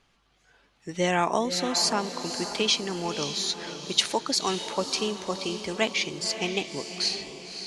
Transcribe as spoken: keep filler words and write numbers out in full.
There are also some computational models which focus on protein-protein interactions and networks.